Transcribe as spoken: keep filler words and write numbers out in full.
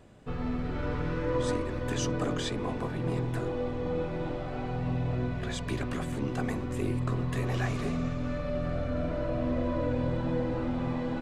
Siente su próximo movimiento. Respira profundamente y contén el aire.